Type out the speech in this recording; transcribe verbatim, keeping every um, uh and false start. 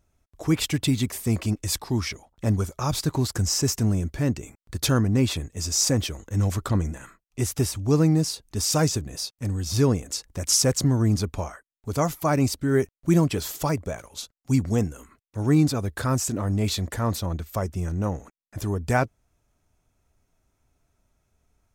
Quick strategic thinking is crucial, and with obstacles consistently impending, determination is essential in overcoming them. It's this willingness, decisiveness, and resilience that sets Marines apart. With our fighting spirit, we don't just fight battles, we win them. Marines are the constant our nation counts on to fight the unknown, and through adapt